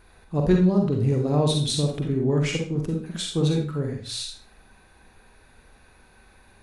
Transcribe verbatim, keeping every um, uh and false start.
Up in London, he allows himself to be worshipped with an exquisite grace.